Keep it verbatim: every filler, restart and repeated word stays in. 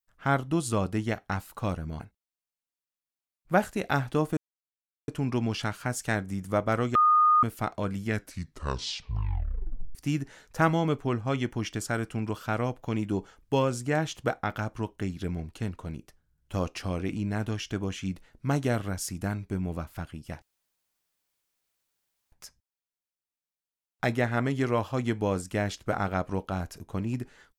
هر دو زاده افکارمان. وقتی اهدافتون رو مشخص کردید و برای فعالیتی تصمیم گرفتید، تمام پل‌های پشت سرتون رو خراب کنید و بازگشت به عقب رو غیر ممکن کنید تا چاره‌ای نداشته باشید مگر رسیدن به موفقیت. اگه همه راه‌های بازگشت به عقب رو قطع کنید،